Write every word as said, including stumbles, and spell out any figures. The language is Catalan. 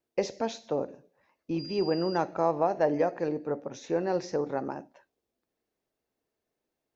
És pastor i viu en una cova d'allò que li proporciona el seu ramat.